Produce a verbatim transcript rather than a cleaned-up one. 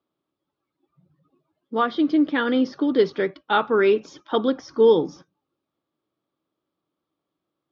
Washington County School District operates public schools.